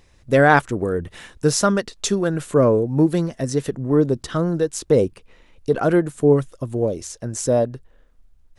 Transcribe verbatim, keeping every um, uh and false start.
Thereafterward, the summit to and fro, moving as if it were the tongue that spake, it uttered forth a voice, and said,